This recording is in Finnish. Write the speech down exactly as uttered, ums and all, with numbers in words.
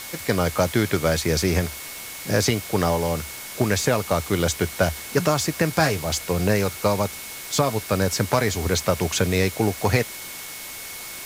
hetken aikaa tyytyväisiä siihen sinkkunaoloon, kunnes se alkaa kyllästyttää. Ja taas sitten päinvastoin, ne, jotka ovat saavuttaneet sen parisuhdestatuksen, niin ei kuluko hetki.